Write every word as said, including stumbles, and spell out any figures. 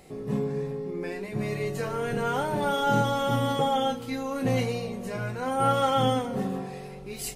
मैंने मेरी जाना क्यों नहीं जाना, इश्क